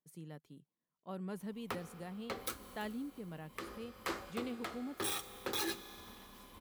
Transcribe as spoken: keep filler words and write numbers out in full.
وسیلہ تھی اور مذہبی درس گاہیں تعلیم کے مراکز تھے جنہیں حکومت